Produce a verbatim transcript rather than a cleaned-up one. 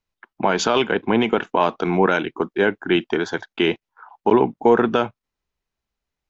Ma ei salga, et mõnikord vaatan murelikult ja kriitiliseltki olukorda.